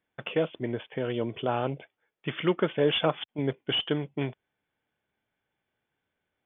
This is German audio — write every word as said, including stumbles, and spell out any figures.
Verkehrsministerium plant, die Fluggesellschaften mit bestimmten